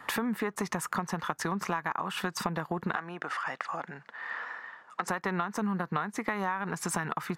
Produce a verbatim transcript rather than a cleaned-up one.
fünfundvierzig das Konzentrationslager Auschwitz von der Roten Armee befreit worden. Und seit den neunzehnhundertneunziger Jahren ist es ein offizielles